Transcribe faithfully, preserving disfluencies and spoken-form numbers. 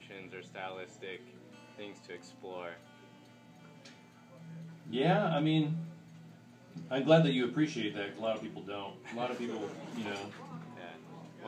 or stylistic things to explore. Yeah, I mean, I'm glad that you appreciate that, because a lot of people don't. A lot of people, you know,